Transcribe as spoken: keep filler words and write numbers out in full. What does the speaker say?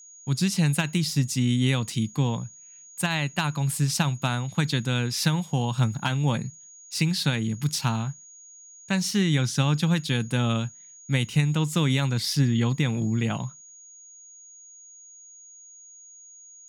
我之前在第十集也有提过，在大公司上班会觉得生活很安稳，薪水也不差，但是有时候就会觉得每天都做一样的事有点无聊。